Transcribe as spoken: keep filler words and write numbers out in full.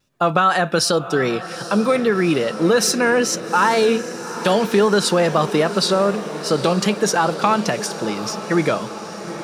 about episode three. I'm going to read it. Listeners, I don't feel this way about the episode, so don't take this out of context, please. Here we go.